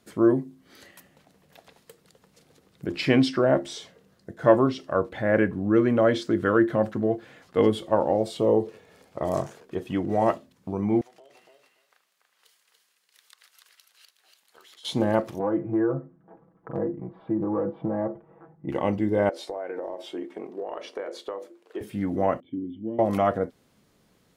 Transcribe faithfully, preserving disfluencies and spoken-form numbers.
through. The chin straps, the covers are padded really nicely, very comfortable. Those are also, uh, if you want, removable. There's a snap right here, right? You can see the red snap. You undo that, slide it off so you can wash that stuff if you want to as well. I'm not going to